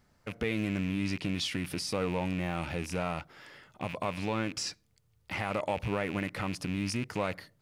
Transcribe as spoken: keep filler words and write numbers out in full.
Being in the music industry for so long now has uh, I've I've learnt how to operate when it comes to music. Like